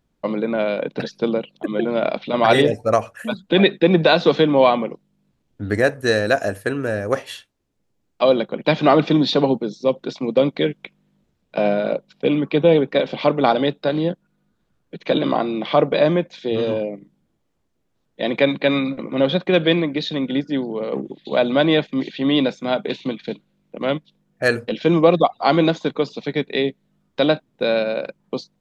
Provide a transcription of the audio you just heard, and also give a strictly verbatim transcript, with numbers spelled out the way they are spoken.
عمل لنا انترستيلر، عمل لنا افلام حقيقة عاليه. الصراحة. بس تنت تنت ده اسوأ فيلم هو عمله. بجد لا الفيلم وحش. اقول لك ولا تعرف انه عامل فيلم شبهه بالظبط اسمه دانكيرك؟ آه فيلم كده بيتك- في الحرب العالميه الثانيه، بيتكلم عن حرب قامت في، مم. يعني كان كان مناوشات كده بين الجيش الانجليزي و... والمانيا في في مينا اسمها باسم الفيلم. تمام. حلو. الفيلم برضه عامل نفس القصه، فكره ايه؟ ثلاث، بص،